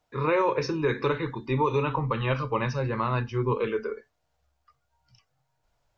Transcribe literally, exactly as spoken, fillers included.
Reo es el director ejecutivo de una compañía japonesa llamada Judo Ltd.